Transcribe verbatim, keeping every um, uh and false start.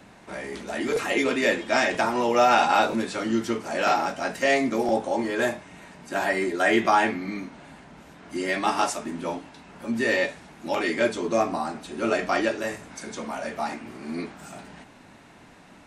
係嗱，如果睇嗰啲人梗係 download 啦嚇，咁你上 YouTube 睇啦嚇。但係聽到我講嘢咧，就係禮拜五夜晚黑十點鐘。咁即係我哋而家做多一晚，除咗禮拜一咧，就做埋禮拜五。